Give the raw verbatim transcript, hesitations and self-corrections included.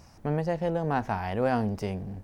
มันไม่ใช่แค่เรื่องมาสายด้วยเอาจริงๆ